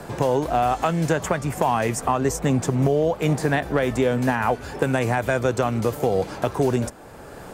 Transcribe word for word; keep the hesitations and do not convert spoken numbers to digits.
Uh, under twenty-fives are listening to more internet radio now than they have ever done before, according to